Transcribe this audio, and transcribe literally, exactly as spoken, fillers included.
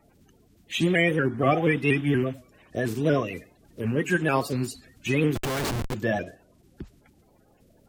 She made her Broadway debut as Lily in Richard Nelson's James Joyce's The Dead.